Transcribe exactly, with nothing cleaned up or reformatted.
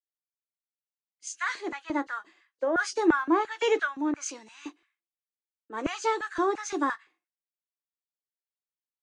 スタッフだけだとどうしても甘えが出ると思うんですよね。マネージャーが顔を出せば